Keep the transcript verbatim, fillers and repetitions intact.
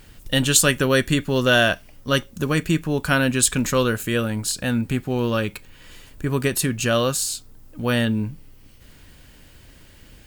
and just like the way people that like the way people kind of just control their feelings, and people like people get too jealous when